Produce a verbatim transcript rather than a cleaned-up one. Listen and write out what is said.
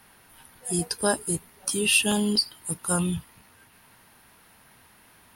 yitwa Etincelles Bakame